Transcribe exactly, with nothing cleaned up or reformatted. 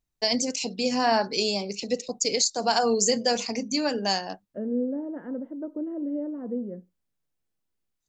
ده انت بتحبيها بايه؟ يعني بتحبي تحطي قشطة بقى وزبدة والحاجات دي ولا؟ لا لا، انا بحب اكلها اللي هي العاديه.